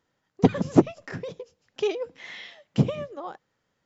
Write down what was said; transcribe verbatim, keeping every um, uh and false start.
dancing queen can you can you not